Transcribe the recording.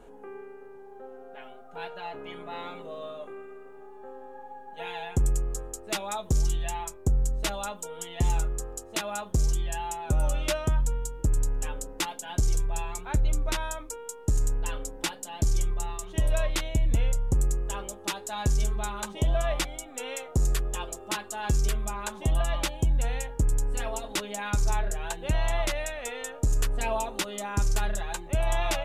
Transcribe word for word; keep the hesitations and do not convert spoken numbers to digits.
Tata timbambo, yeah. Sewa buya, sewa buya, sewa buya, buya. Tang tata timbam, atimbam. Tang tata timbam, shilo ine. Tang tata timbam, shilo ine. Tang tata timbam, shilo ine. Sewa buya karanda, sewa buya karanda.